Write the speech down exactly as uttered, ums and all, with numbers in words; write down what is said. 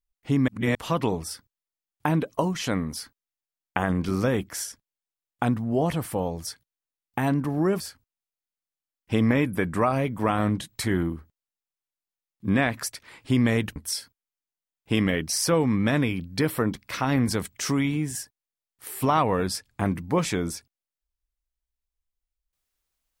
He made puddles, and oceans, and lakes, and waterfalls, and rivers. He made the dry ground too. Next, he made He made so many different kinds of trees, flowers, and bushes